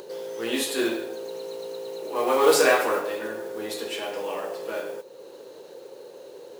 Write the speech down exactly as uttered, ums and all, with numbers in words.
We used to, well, when we was at Amfort at dinner, we used to chat a lot, but